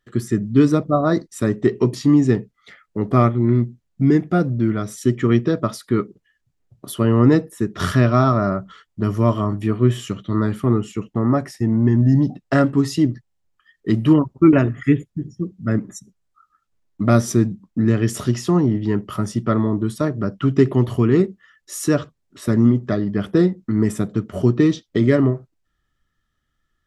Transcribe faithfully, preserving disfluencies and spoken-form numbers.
que ces deux appareils, ça a été optimisé. On parle même pas de la sécurité parce que, soyons honnêtes, c'est très rare euh, d'avoir un virus sur ton iPhone ou sur ton Mac, c'est même limite impossible. Et d'où un peu la restriction. Bah, c'est- bah, c'est- les restrictions, ils viennent principalement de ça. Bah, tout est contrôlé. Certes, ça limite ta liberté, mais ça te protège également.